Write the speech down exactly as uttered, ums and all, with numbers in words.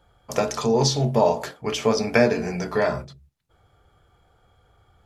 That colossal bulk which was embedded in the ground.